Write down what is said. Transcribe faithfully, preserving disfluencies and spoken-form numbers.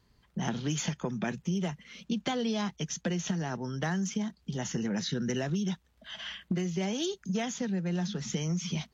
la risa compartida. Italia expresa la abundancia y la celebración de la vida. Desde ahí ya se revela su esencia,